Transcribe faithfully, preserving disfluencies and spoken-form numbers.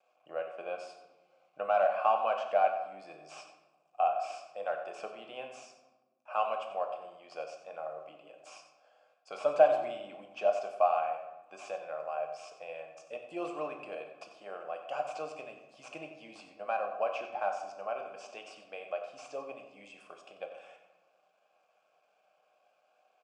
You ready for this? No matter how much God uses us in our disobedience, how much more can he use us in our obedience? So sometimes we, we justify the sin in our lives, and it feels really good to hear, like, God still's gonna, he's gonna use you, no matter what your past is, no matter the mistakes you've made, like, he's still gonna use you for his kingdom.